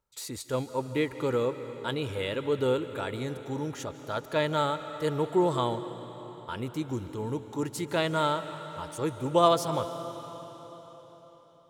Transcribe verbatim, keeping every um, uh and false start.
System update करप आनी हेर बदल गाडयेंत करूंक शकतात काय ना तें नकळो हांव, आनी ती गुंतवणूक करची काय ना हाचोय दुबाव आसा म्हाका.